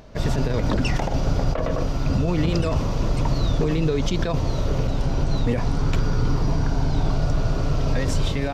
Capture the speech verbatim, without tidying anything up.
sesenta de vuelta. Muy lindo, muy lindo bichito. Mira. A ver si llega.